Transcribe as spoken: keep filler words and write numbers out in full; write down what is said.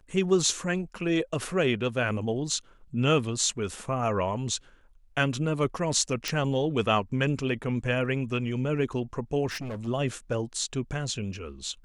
He was frankly afraid of animals, nervous with firearms, and never crossed the Channel without mentally comparing the numerical proportion of lifebelts to passengers.